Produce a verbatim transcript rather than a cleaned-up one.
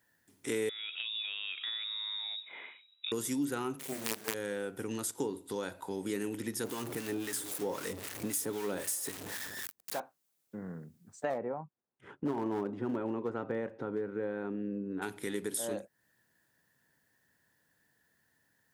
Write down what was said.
E lo si usa anche per, per un ascolto, ecco, viene utilizzato anche nelle scuole, inizia con la S. Mm, stereo? No, no, diciamo è una cosa aperta per um, anche le persone. Eh.